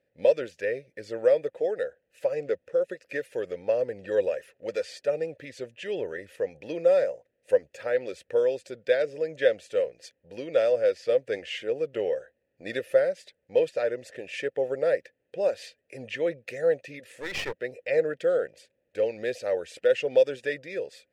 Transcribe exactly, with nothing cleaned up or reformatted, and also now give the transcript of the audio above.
Mother's Day is around the corner. Find the perfect gift for the mom in your life with a stunning piece of jewelry from Blue Nile. From timeless pearls to dazzling gemstones, Blue Nile has something she'll adore. Need it fast? Most items can ship overnight. Plus, enjoy guaranteed free shipping and returns. Don't miss our special Mother's Day deals.